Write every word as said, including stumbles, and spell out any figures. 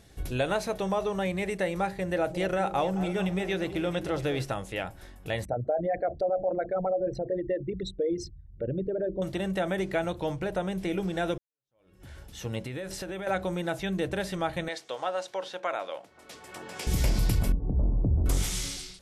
La NASA ha tomado una inédita imagen de la Tierra a un millón y medio de kilómetros de distancia. La instantánea captada por la cámara del satélite Deep Space permite ver el continente americano completamente iluminado por el Sol. Su nitidez se debe a la combinación de tres imágenes tomadas por separado.